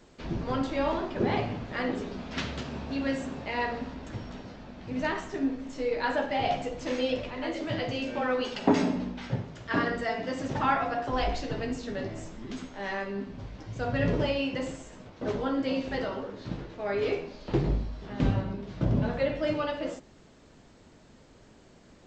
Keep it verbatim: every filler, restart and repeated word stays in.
Montreal and Quebec, and he was um, he was asked to, to as a bet to make an instrument a day for a week, and um, this is part of a collection of instruments. Um, so I'm going to play this the one day fiddle for you, um, and I'm going to play one of his